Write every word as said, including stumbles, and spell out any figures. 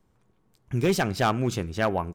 你可以想一下，目前你现在玩